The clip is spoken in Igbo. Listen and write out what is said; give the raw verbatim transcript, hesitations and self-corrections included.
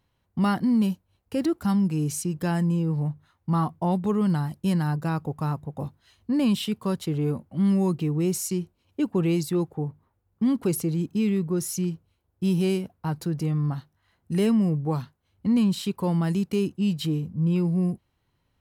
Ma nne, kedu ka m ga-esi gaa n'ihu ma ọ bụrụ na ị na-aga akụkọ akụkọ? Nne Nshikọ chere nwa oge wee sị, ị kwuru eziokwu, m kwesịrị irigosi ihe atụ dị mma. Lee m ugbu a. Nne Nshikọ malite ije n'ihu